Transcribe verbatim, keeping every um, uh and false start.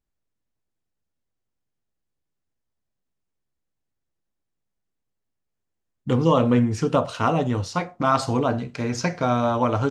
Đúng rồi, mình sưu tập khá là nhiều sách, đa số là những cái sách ờ, gọi là hơi